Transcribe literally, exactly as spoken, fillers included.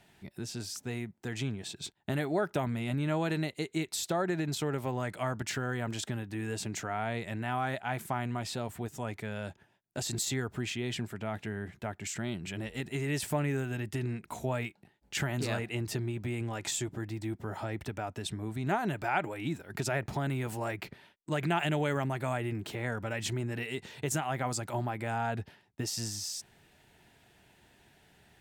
This is, they, they're geniuses. And it worked on me. And you know what? And it, it started in sort of a like arbitrary, I'm just going to do this and try. And now I, I find myself with like a, a sincere appreciation for Doctor Doctor Strange. And it, it, it is funny though that it didn't quite translate yeah. into me being like super de-duper hyped about this movie. Not in a bad way either, because I had plenty of like, like not in a way where I'm like, oh, I didn't care, but I just mean that it, it's not like I was like, oh my God, this is...